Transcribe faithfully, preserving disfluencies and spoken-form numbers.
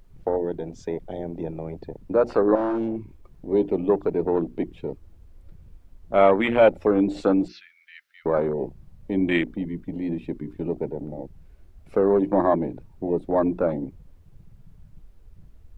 forward and say, I am the anointed. That's a wrong way to look at the whole picture. Uh, we had, for instance, in the P Y O, in the P V P leadership, if you look at them now, Feroz Mohammed, who was one time